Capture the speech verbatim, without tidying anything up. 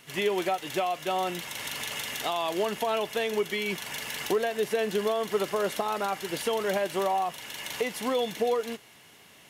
deal. We got the job done. Uh, one final thing would be we're letting this engine run for the first time after the cylinder heads are off. It's real important